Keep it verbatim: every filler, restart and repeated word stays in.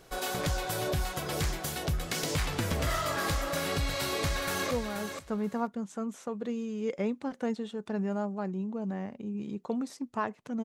Mas também estava pensando sobre é importante a gente aprender uma nova língua, né, e e como isso impacta na